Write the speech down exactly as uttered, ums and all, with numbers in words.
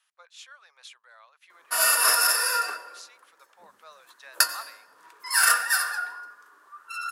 But surely, Mister Barrel, if you would seek for the poor fellow's dead body...